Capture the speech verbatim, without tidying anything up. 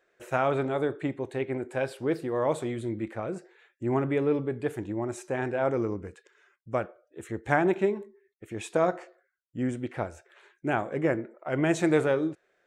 A thousand other people taking the test with you are also using because. You want to be a little bit different. You want to stand out a little bit. But if you're panicking, if you're stuck, use because. Now, again, I mentioned there's a